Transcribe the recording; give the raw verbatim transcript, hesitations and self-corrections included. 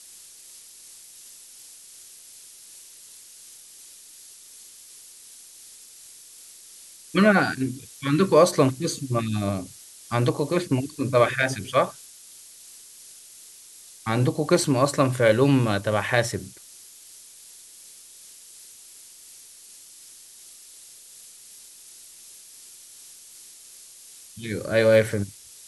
انا عندكم اصلا قسم عندكم قسم اصلا تبع حاسب صح؟ عندكم قسم اصلا في علوم تبع حاسب. ايوه ايوه ايوه فهمت.